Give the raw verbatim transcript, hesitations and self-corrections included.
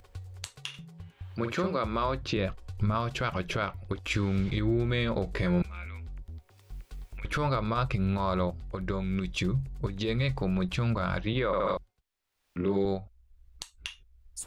Muchungwa ma ochiek ma ochwak ochwak ochung' i ume okemo malo. Muchungwa ma king'olo odong' nuchu ojenge kuom muchungwa ariyo. Luo.